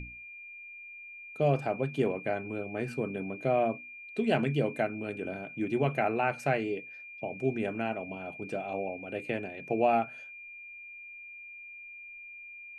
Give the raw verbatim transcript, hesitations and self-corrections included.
ก็ถามว่าเกี่ยวกับการเมืองไหมส่วนหนึ่งมันก็ทุกอย่างไม่เกี่ยวกับการเมืองอยู่แล้วฮะอยู่ที่ว่าการลากไส้ของผู้มีอำนาจออกมาคุณจะเอาออกมาได้แค่ไหนเพราะว่า